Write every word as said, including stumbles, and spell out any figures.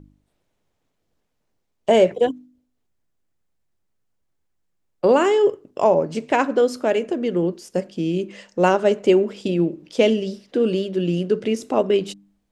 É, pra- lá eu, ó, de carro dá uns quarenta minutos daqui. Lá vai ter um rio que é lindo, lindo, lindo, principalmente.